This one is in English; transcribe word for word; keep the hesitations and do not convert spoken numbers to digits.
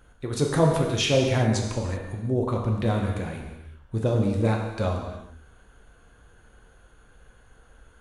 It was a comfort to shake hands upon it and walk up and down again, with only that done.